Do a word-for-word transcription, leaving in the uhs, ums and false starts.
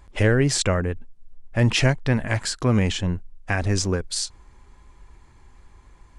Harry started and checked an exclamation at his lips.